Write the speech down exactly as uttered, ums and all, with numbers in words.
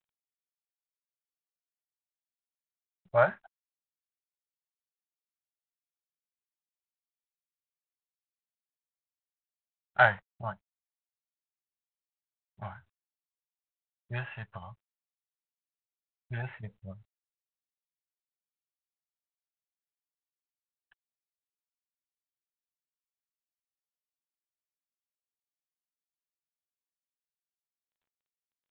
Ouais. Ouais, ouais, ouais. Je sais pas. Je sais pas.